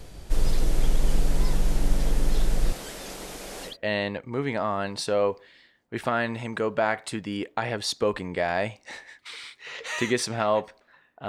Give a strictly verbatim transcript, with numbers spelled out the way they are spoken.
And moving on, so we find him go back to the I have spoken guy to get some help.